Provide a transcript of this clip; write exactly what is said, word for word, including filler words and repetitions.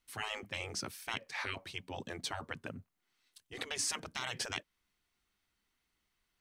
frame things affect how people interpret them. You can be sympathetic to the